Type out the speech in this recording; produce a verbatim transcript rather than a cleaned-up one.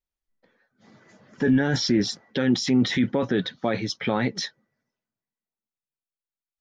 The nurses don't seem too bothered by his plight.